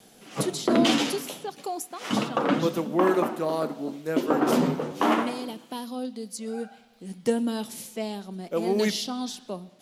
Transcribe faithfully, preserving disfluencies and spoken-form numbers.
Toutes choses, toutes circonstances changent. But the word of God will never change. Mais la parole de Dieu demeure ferme. Et elle ne change pas.